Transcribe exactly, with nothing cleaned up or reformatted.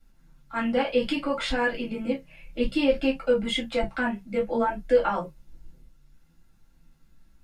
Анда эки көк шаар илинип, эки эркек өбүшүп жаткан, — деп улантты ал.